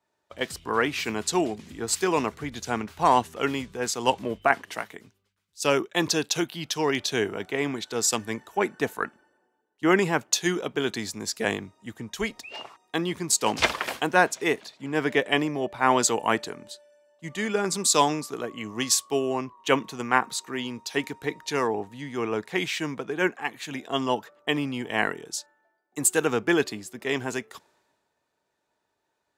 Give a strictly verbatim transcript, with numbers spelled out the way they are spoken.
exploration at all. You're still on a predetermined path, only there's a lot more backtracking. So enter Toki Tori two, a game which does something quite different. You only have two abilities in this game. You can tweet and you can stomp, and that's it. You never get any more powers or items. You do learn some songs that let you respawn, jump to the map screen, take a picture or view your location, but they don't actually unlock any new areas. Instead of abilities, the game has a